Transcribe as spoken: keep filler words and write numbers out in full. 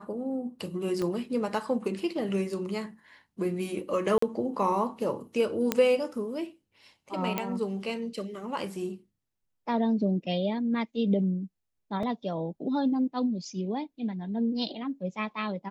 cũng, kiểu, lười dùng ấy, nhưng mà tao không khuyến khích là lười dùng nha. Bởi vì ở đâu cũng có, kiểu, tia u vê các thứ ấy. Thế mày đang Ờ, dùng kem chống nắng loại gì? tao đang dùng cái uh, Matinum, nó là kiểu cũng hơi nâng tông một xíu ấy nhưng mà nó nâng nhẹ lắm, với da tao thì tao